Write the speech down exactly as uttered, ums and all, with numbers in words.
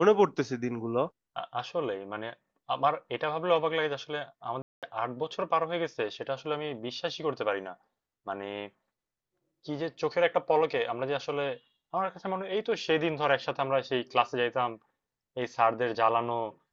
মনে পড়তেছে দিনগুলো। আসলে মানে আমার এটা ভাবলে অবাক লাগে যে আসলে আমাদের আট বছর পার হয়ে গেছে, সেটা আসলে আমি বিশ্বাসই করতে পারি না। মানে কি যে চোখের একটা পলকে আমরা যে আসলে, আমার কাছে মনে হয় এই তো সেদিন ধর একসাথে আমরা সেই ক্লাসে যাইতাম, এই স্যারদের জ্বালানো,